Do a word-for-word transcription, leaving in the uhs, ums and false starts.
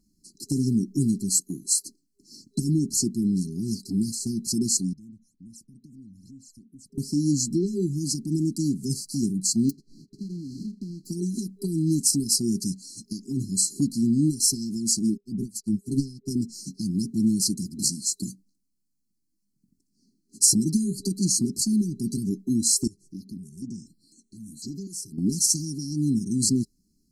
któremu unikać ust. Temu przypomniała, jak nasza przedeszliwa na sportownym wrzeszczu uśmiechy już długo zapamiętał wehký ručník, který jako nic na světě a on ho z chutí nasával svým obrovským chrňákem a naplnil si tak bříško. Smrdouch totiž nepřijímal potravu ústy jako my lidé, ale živil se nasáváním různých